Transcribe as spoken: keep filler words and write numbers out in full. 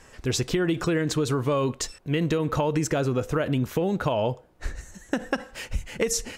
Their security clearance was revoked. Min Dong called these guys with a threatening phone call. It's